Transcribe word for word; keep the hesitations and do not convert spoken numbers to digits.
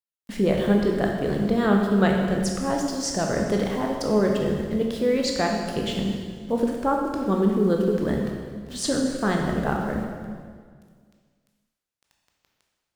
If he had hunted that feeling down, he might have been surprised to discover that it had its origin in a curious gratification over the thought that the woman who lived with Lind had a certain refinement about her.